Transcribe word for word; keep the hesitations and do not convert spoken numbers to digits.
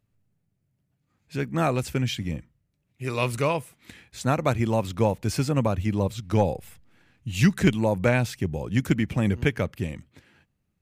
He's like, nah, let's finish the game. He loves golf. It's not about he loves golf. This isn't about he loves golf. You could love basketball. You could be playing a pickup game.